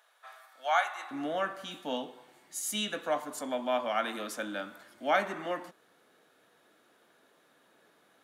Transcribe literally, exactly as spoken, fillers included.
Why did more people see the Prophet sallallahu alaihi wasallam? Why did more people